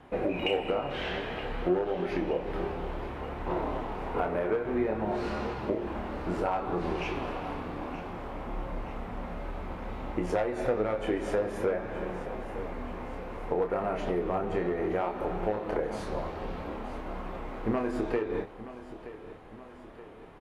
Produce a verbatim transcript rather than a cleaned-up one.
un Boga u ovom životu, a ne verujemo u zakonni život. I zaista, braćo i sestre, ovo današnje evanđelje je jako potresno. Imali su te